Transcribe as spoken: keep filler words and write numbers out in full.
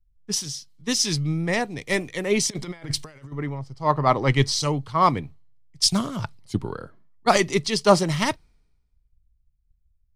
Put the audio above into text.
This is this is maddening. And, and asymptomatic spread, everybody wants to talk about it like it's so common. It's not. Super rare. Right. It just doesn't happen.